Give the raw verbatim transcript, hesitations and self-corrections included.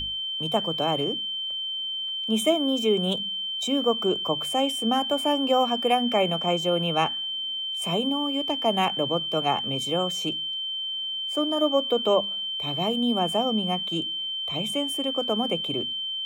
見たことある？にせんにじゅうに中国国際スマート産業博覧会の会場には、才能豊かなロボットが目白押し。そんなロボットと互いに技を磨き、対戦することもできる。